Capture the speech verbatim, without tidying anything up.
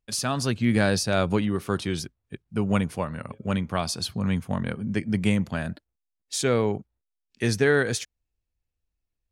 It sounds like you guys have what you refer to as the winning formula, winning process, winning formula, the, the game plan. So is there a